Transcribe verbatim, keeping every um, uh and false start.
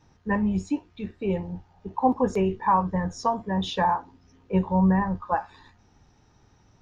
La musique du film est composée par Vincent Blanchard et Romain Graf.